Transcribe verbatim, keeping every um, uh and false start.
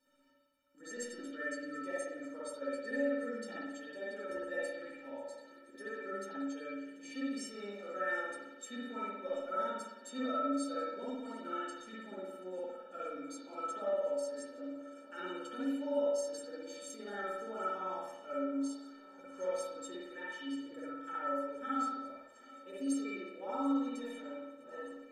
resistance rating you're getting across those. Do it at room temperature, don't do it at thirty degree hot. Do it at room temperature. You should be seeing around two point well, around two ohms, so one point nine to two point four ohms on a twelve volt system, and on a twenty-four volt system you should see around four and a half ohms across the two connections because of the power of the power supply. If you see wildly different